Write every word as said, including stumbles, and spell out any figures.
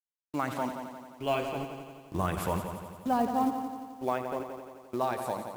Life on. Life on. Life on. Life on. Life on. Life on.